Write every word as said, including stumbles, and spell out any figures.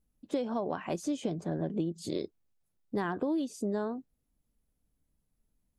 最后我还是选择了离职。那路易斯呢？